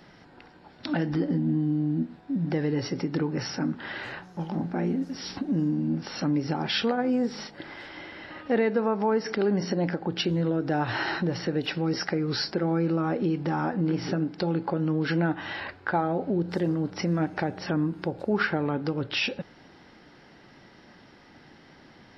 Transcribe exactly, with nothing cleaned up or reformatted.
devedeset druge sam ovaj, sam izašla iz redova vojske, ili mi se nekako činilo da, da se već vojska i ustrojila i da nisam toliko nužna kao u trenucima kad sam pokušala doći